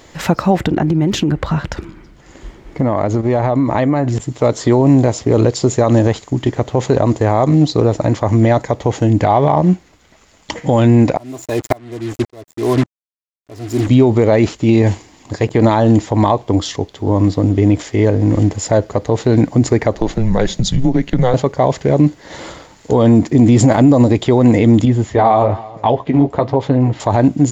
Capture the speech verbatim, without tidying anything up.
verkauft und an die Menschen gebracht? Genau, also wir haben einmal die Situation, dass wir letztes Jahr eine recht gute Kartoffelernte haben, sodass einfach mehr Kartoffeln da waren. Und andererseits haben wir die Situation, dass uns im Bio-Bereich die regionalen Vermarktungsstrukturen so ein wenig fehlen und deshalb Kartoffeln, unsere Kartoffeln meistens überregional verkauft werden und in diesen anderen Regionen eben dieses Jahr auch genug Kartoffeln vorhanden